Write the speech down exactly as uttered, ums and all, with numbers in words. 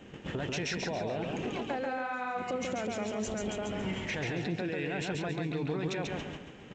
La ce școală? La Constanța, Constanța. Și așa intitulele în așa, mai din Dobrogea?